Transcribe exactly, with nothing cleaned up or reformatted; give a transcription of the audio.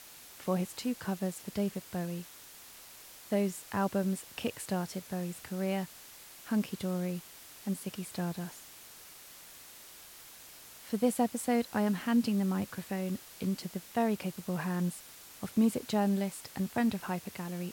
for his two covers for David Bowie. Those albums kick-started Bowie's career, Hunky Dory and Ziggy Stardust. For this episode, I am handing the microphone into the very capable hands of music journalist and friend of Hyper Gallery